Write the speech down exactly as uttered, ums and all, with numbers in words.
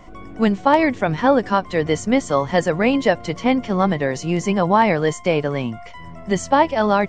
When fired from helicopter, this missile has a range up to ten kilometers using a wireless data link. The Spike L R